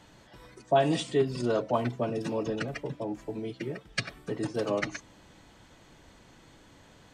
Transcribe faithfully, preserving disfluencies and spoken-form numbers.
Finest is uh, zero point one is more than enough for, for me here. That is around